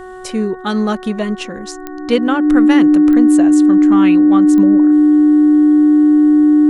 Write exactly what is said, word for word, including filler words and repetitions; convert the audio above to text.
two unlucky ventures did not prevent the princess from trying once more.